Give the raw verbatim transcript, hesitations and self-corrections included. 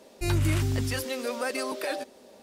Отец мне говорил, каждый